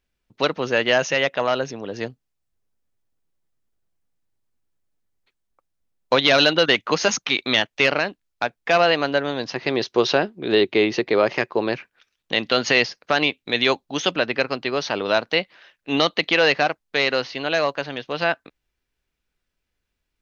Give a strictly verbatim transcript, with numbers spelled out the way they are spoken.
Cuerpo, o sea, ya se haya acabado la simulación. Oye, hablando de cosas que me aterran, acaba de mandarme un mensaje mi esposa de que dice que baje a comer. Entonces, Fanny, me dio gusto platicar contigo, saludarte. No te quiero dejar, pero si no le hago caso a mi esposa,